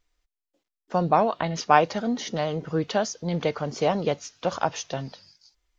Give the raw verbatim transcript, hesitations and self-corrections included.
Vom Bau eines weiteren schnellen Brüters nimmt der Konzern jetzt doch Abstand.